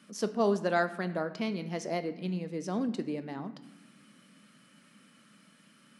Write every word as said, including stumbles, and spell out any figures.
suppose that our friend D'Artagnan has added any of his own to the amount.